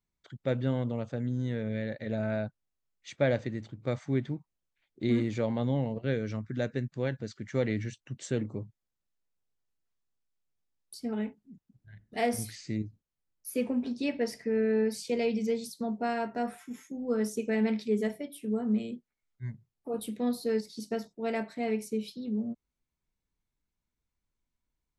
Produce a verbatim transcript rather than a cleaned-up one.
trucs pas bien dans la famille, heu, elle elle a je sais pas, elle a fait des trucs pas fous et tout Mmh. et genre maintenant en vrai, heu, j'ai un peu de la peine pour elle parce que tu vois, elle est juste toute seule, quoi. C'est vrai. Bah, Donc c c'est c'est compliqué parce que si elle a eu des agissements pas pas foufou, heu, c'est quand même elle qui les a faits, tu vois? Mais mmh, quand tu penses, heu, ce qui se passe pour elle après avec ses filles, bon